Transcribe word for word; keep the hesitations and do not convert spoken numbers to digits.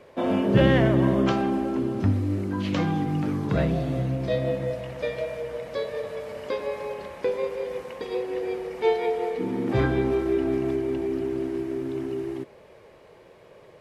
Down came the rain.